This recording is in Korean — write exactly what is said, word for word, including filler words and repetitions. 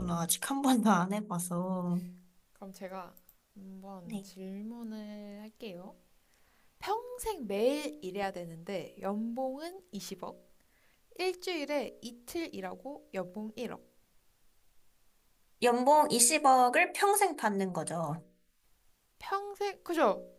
나 아직 한 번도 안 해봐서. 그럼 제가 한번 네. 질문을 할게요. 평생 매일 일해야 되는데 연봉은 이십억. 일주일에 이틀 일하고 연봉 일억. 연봉 이십억을 평생 받는 거죠. 평생, 그죠?